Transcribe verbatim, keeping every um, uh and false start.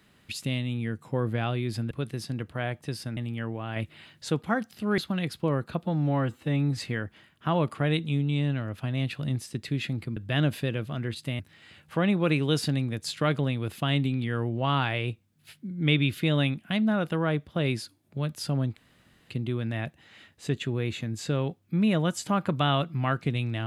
understanding your core values and put this into practice and understanding your why. So part three, I just want to explore a couple more things here. How a credit union or a financial institution can benefit of understanding. For anybody listening that's struggling with finding your why, maybe feeling I'm not at the right place, what someone can do in that situation. So Mia, let's talk about marketing now.